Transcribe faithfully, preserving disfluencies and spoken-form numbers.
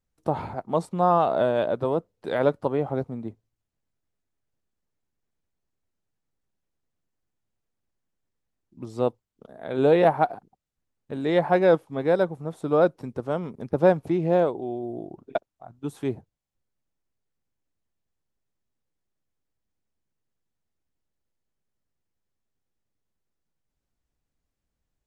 افتح مصنع آه، ادوات علاج طبيعي وحاجات من دي. بالظبط. اللي هي ح... اللي هي حاجة في مجالك، وفي نفس الوقت انت فاهم انت فاهم فيها و لا هتدوس فيها.